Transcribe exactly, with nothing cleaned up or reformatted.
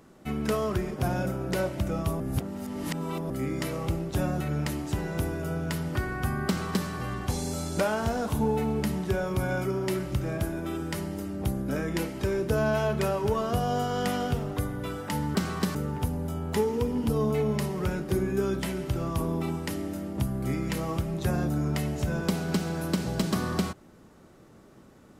별이 아름답던 귀여운 작은 산 나 혼자 외로울 때 내 곁에 다가와 꽃노래 들려주던 귀여운 작은 산